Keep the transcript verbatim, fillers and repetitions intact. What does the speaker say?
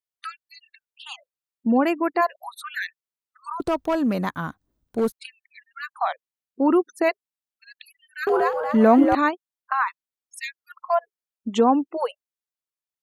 ᱢᱚᱬᱮ ᱜᱚᱴᱟᱝ ᱩᱥᱩᱞᱟᱱ ᱵᱩᱨᱩ ᱛᱚᱯᱚᱞ ᱢᱮᱱᱟᱜᱼᱟ ᱯᱚᱪᱷᱤᱢ ᱛᱨᱤᱯᱩᱨᱟ ᱠᱷᱚᱱ ᱯᱩᱨᱩᱵ ᱥᱮᱫ ᱛᱨᱤᱯᱩᱨᱟ, ᱞᱚᱝᱛᱷᱟᱭ ᱟᱨ ᱥᱟᱹᱠᱷᱩᱱ ᱠᱷᱚᱱ ᱡᱚᱢᱯᱩᱭ